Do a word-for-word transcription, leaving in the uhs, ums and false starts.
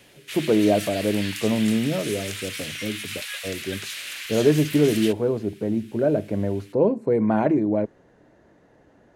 súper ideal para ver un, con un niño, digamos, ser perfecto todo el tiempo. Pero de ese estilo de videojuegos de película, la que me gustó fue Mario, igual.